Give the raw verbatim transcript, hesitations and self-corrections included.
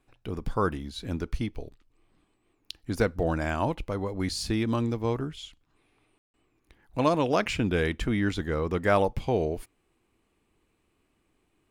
of the parties and the people. Is that borne out by what we see among the voters? Well, on Election Day two years ago, the Gallup poll